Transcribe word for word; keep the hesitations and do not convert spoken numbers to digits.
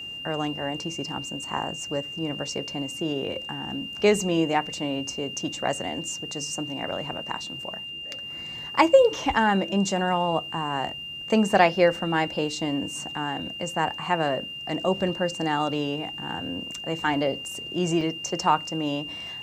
Erlanger and T C Thompson's has with University of Tennessee um, gives me the opportunity to teach residents, which is something I really have a passion for. I think um, in general, uh, things that I hear from my patients um, is that I have a, an open personality. Um, they find it's easy to, to talk to me.